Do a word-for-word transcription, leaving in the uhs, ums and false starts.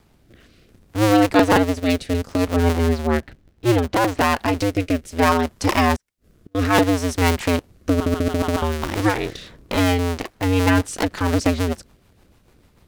He really goes out of his way to include women in his work, you know, does that, I do think it's valid to ask, well, how does this man treat blah, blah, blah, blah, blah, blah. Right. And, I mean, that's a conversation that's